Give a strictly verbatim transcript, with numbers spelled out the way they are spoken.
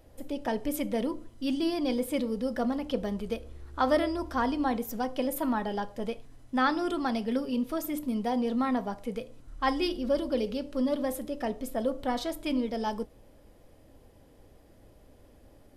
ವಸತಿ ಕಲ್ಪಿಸಿದ್ದರೂ ಇಲ್ಲಿಯೇ ನೆಲೆಸಿರುವುದು ಗಮನಕ್ಕೆ ಬಂದಿದೆ. ಅವರನ್ನು ಖಾಲಿ ಮಾಡಿಸುವ ಕೆಲಸ ಮಾಡಲಾಗ್ತದೆ. ನಾನೂರು ಮನೆಗಳು ಇನ್ಫೋಸಿಸ್ನಿಂದ ನಿರ್ಮಾಣವಾಗ್ತಿದೆ. ಅಲ್ಲಿ ಇವರುಗಳಿಗೆ ಪುನರ್ವಸತಿ ಕಲ್ಪಿಸಲು ಪ್ರಾಶಸ್ತ್ಯ ನೀಡಲಾಗುತ್ತದೆ.